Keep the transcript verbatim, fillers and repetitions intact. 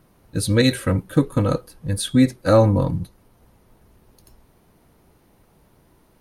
is made from coconut and sweet almond.